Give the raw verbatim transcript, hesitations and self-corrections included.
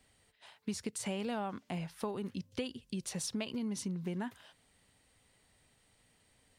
Vi skal tale om at få en idé i Tasmanien med sine venner,